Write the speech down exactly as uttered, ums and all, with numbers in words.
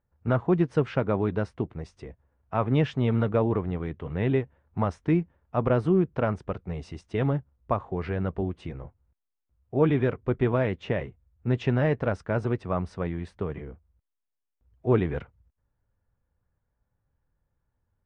находится в шаговой доступности, а внешние многоуровневые туннели, мосты образуют транспортные системы, похожие на паутину. Оливер, попивая чай, начинает рассказывать вам свою историю. Оливер.